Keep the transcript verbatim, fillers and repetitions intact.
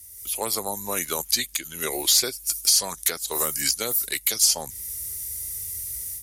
Trois amendements identiques, numéros sept cent quatre-vingt-dix-neuf et quatre cent